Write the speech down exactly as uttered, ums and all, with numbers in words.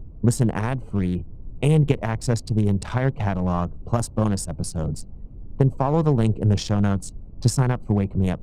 listen ad-free, and get access to the entire catalog plus bonus episodes, then follow the link in the show notes to sign up for Wake Me Up